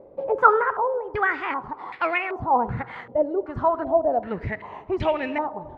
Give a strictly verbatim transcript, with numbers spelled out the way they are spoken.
And so not only do I have a ram's horn that Luke is holding, hold that up, Luke. He's holding that one.